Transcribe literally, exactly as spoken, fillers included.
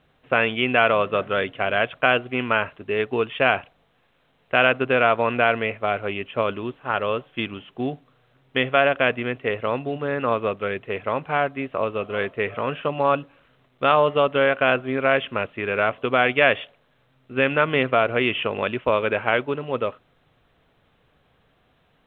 سنگین در آزادراه کرج قزوین محدوده گلشهر. تردد روان در محورهای چالوس، هراز، فیروزکوه، محور قدیم تهران بومن، آزادراه تهران پردیس، آزادراه تهران شمال و آزادراه قزوین رشت مسیر رفت و برگشت. ضمن محورهای شمالی فاقد هر گونه مداخله